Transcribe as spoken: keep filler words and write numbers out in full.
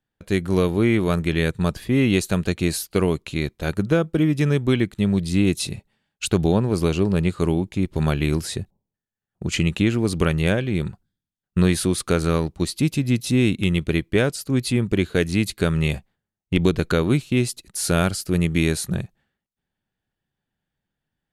этой главы Евангелия от Матфея есть там такие строки: «Тогда приведены были к нему дети, чтобы он возложил на них руки и помолился. Ученики же возбраняли им. Но Иисус сказал: пустите детей и не препятствуйте им приходить ко мне, ибо таковых есть Царство Небесное».